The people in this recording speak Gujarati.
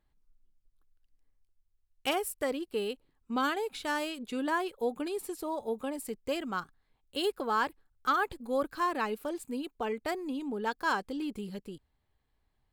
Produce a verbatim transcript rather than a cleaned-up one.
એસ તરીકે, માણેકશાએ જુલાઈ ઓગણીસસો ઓગણસિત્તેરમાં એક વાર આઠ ગોરખા રાઇફલ્સની પલટનની મુલાકાત લીધી હતી.